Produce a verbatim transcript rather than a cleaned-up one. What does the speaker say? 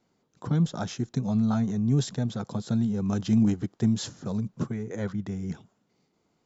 crimes are shifting online and new scams are constantly emerging with victims falling prey every day